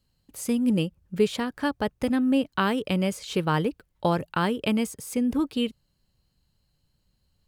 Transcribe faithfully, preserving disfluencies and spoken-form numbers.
सिंह ने विशाखापत्तनम में I N S Shivalik और आई एन एस सिंधु की